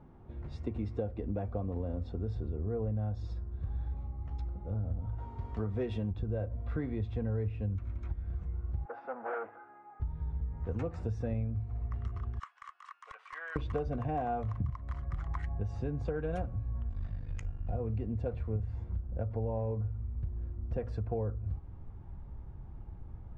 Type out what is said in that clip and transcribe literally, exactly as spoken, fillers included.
sticky stuff getting back on the lens. So this is a really nice uh, revision to that previous generation assembly that looks the same. But if yours doesn't have this insert in it, I would get in touch with Epilog tech support